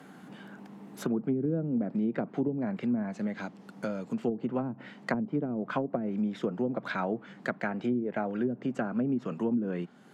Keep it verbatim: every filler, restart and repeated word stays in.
สมมติมีเรื่องแบบนี้กับผู้ร่วมงานขึ้นมาใช่ไหมครับเอ่อคุณโฟคิดว่าการที่เราเข้าไปมีส่วนร่วมกับเขากับการที่เราเลือกที่จะไม่มีส่วนร่วมเลย